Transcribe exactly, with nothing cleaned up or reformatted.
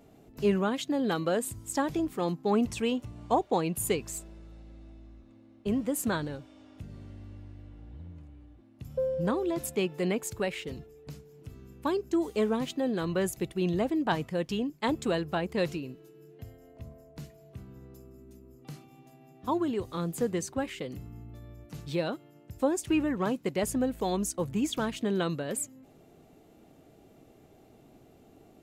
irrational numbers starting from zero point three or zero point six. In this manner. Now let's take the next question. Find two irrational numbers between eleven by thirteen and twelve by thirteen. How will you answer this question? Here, first we will write the decimal forms of these rational numbers